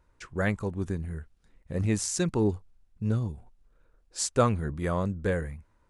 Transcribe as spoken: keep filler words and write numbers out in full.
rankled within her, and his simple "no" stung her beyond bearing.